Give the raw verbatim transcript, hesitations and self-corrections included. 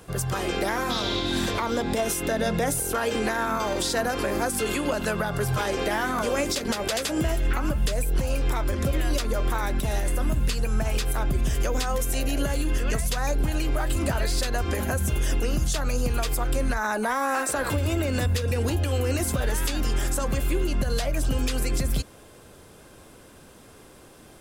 Let's pipe down. I'm the best of the best right now. Shut up and hustle, you other rappers pipe down. You ain't check my resume? I'm the best thing poppin'. Put me on your podcast, I'ma be the main topic. Your whole city love you, your swag really rockin'. Gotta shut up and hustle. We ain't tryna hear no talking, nah, nah. Sir Queen in the building, we doing this for the city. So if you need the latest new music, just keep